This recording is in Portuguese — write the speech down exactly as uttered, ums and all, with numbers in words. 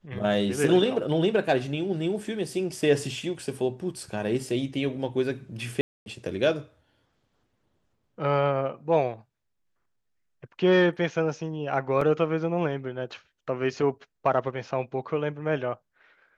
Hum, Mas você beleza, não então. lembra, não lembra, cara, de nenhum, nenhum filme assim que você assistiu que você falou, putz, cara, esse aí tem alguma coisa diferente, tá ligado? Ah, bom, é porque pensando assim, agora talvez eu não lembre, né? Tipo, talvez se eu parar pra pensar um pouco eu lembre melhor.